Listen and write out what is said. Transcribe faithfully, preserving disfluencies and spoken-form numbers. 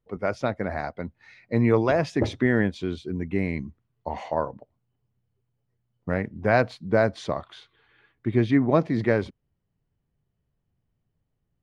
but that's not going to happen. And your last experiences in the game are horrible, right? That's, that sucks because you want these guys